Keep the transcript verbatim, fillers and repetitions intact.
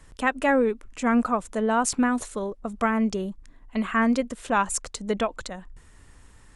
Khepgaruk drank off the last mouthful of brandy and handed the flask to the doctor.